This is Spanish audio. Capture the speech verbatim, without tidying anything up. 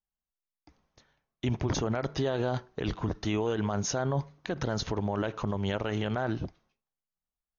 Impulsó en Arteaga el cultivo del manzano, que transformó la economía regional.